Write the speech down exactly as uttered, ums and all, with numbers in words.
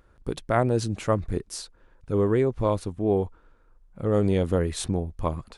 But banners and trumpets, though a real part of war, are only a very small part.